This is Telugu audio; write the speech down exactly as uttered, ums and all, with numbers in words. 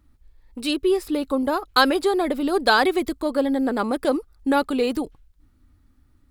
జిపిఎస్ లేకుండా అమెజాన్ అడవిలో దారి వెతుక్కోగలనన్న నమ్మకం నాకు లేదు.